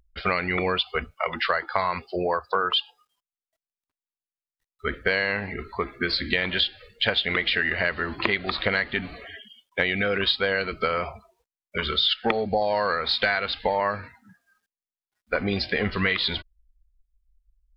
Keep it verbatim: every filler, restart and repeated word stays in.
different on yours, but I would try COM four first. Click there. You'll click this again, just testing to make sure you have your cables connected. Now you'll notice there that the there's a scroll bar or a status bar. That means the information is